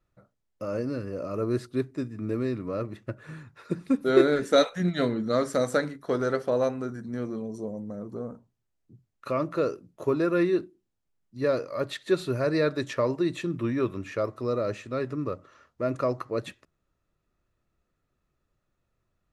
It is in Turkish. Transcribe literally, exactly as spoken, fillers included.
Aynen ya, arabesk rap de dinlemeyelim abi ya. Evet, sen dinliyor muydun abi? Sen sanki Kolera falan da dinliyordun o zamanlarda, değil mi? Kanka kolerayı, ya açıkçası her yerde çaldığı için duyuyordum. Şarkılara aşinaydım da ben kalkıp açıp